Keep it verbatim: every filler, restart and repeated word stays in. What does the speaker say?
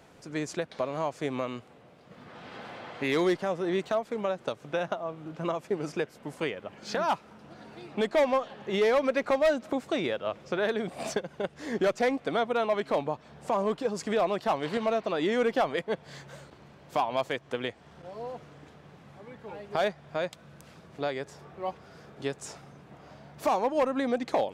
Vi släpper den här filmen. Jo, vi kan, vi kan filma detta för det här, den här filmen släpps på fredag. Tja! Nu kommer, jo, men det kommer ut på fredag, så det är lugnt. Jag tänkte med på den när vi kom. Bara, fan, hur, hur ska vi göra nu? Kan vi filma detta nu? Jo, det kan vi. Fan, vad fett det blir. Ja, hej, hej. Läget? Bra. Gött. Fan, vad bra det blir med dekal.